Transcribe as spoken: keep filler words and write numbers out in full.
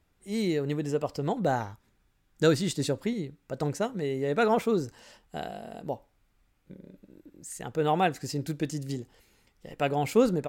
Et au niveau des appartements, bah, là aussi j'étais surpris, pas tant que ça, mais il n'y avait pas grand-chose. Euh, bon, c'est un peu normal parce que c'est une toute petite ville. Il n'y avait pas grand-chose, mais